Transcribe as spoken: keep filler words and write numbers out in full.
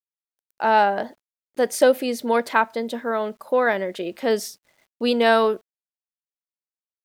uh, that Sophie's more tapped into her own core energy, because we know